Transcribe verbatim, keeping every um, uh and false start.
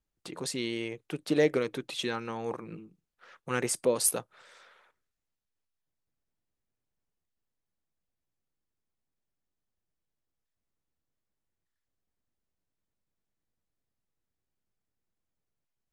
Sì, così tutti leggono e tutti ci danno un- una risposta.